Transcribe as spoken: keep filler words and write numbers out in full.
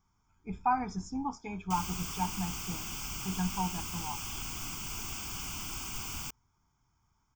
It fires a single-stage rocket with jackknife fins, which unfold after launch.